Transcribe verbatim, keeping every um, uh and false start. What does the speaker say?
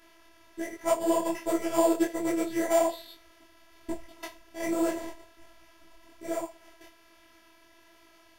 Make a couple of them to put them in all the different windows of your house. Angle it. You know.